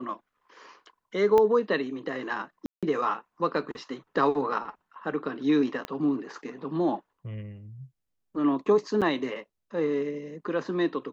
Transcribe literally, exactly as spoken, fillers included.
の英語を覚えたりみたいな意味では若くしていった方がはるかに優位だと思うんですけれども、うん、その教室内で、えー、クラスメートと